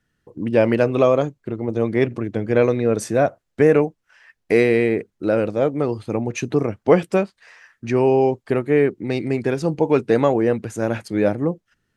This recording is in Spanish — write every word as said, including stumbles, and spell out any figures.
Ya mirando la hora, creo que me tengo que ir porque tengo que ir a la universidad, pero eh, la verdad me gustaron mucho tus respuestas. Yo creo que me, me interesa un poco el tema, voy a empezar a estudiarlo.